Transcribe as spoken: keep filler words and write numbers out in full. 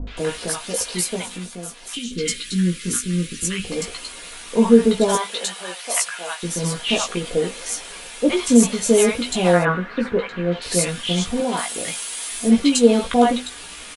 They desperately felt themselves cheated in the something was wanted, or who desired to impose sacrifices on the spectators, it is necessary to pay around the subject to restrain them politely, and to yield by the